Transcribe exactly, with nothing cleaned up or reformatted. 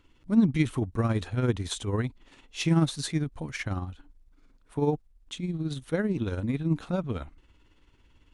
When the beautiful bride heard his story, she asked to see the potsherd, for she was very learned and clever.